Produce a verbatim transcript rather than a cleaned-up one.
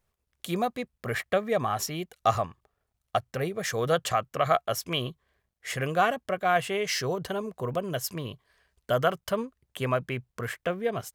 किमपि पृष्टव्यमासीत् अहम् । अत्रैव शोधछात्रः अस्मि शृङ्गारप्रकाशे शोधनं कुर्वन्नस्मि तदर्थं किमपि पृष्टव्यमस्ति